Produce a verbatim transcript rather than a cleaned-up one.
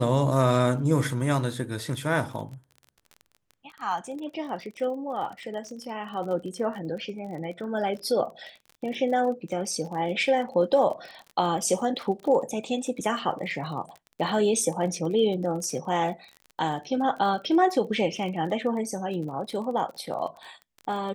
然后呃，你有什么样的这个兴趣爱好吗？你好，今天正好是周末。说到兴趣爱好呢，我的确有很多事情想在周末来做。平时呢，我比较喜欢室外活动，呃，喜欢徒步，在天气比较好的时候，然后也喜欢球类运动，喜欢呃乒乓呃乒乓球不是很擅长，但是我很喜欢羽毛球和网球。呃，